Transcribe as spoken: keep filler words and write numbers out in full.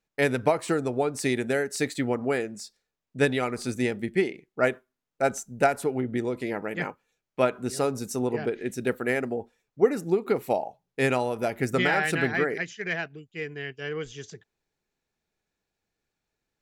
and the Bucks are in the one seed and they're at sixty-one wins, then Giannis is the M V P, right? That's that's what we'd be looking at right yeah. now. But the yeah. Suns, it's a little yeah. bit, it's a different animal. Where does Luka fall in all of that? Because the yeah, maps have been I, great. I should have had Luka in there. That was just a